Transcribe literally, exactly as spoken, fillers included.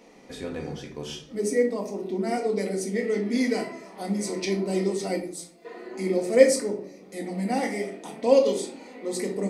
de músicos. Me siento afortunado de recibirlo en vida a mis ochenta y dos años y lo ofrezco en homenaje a todos los que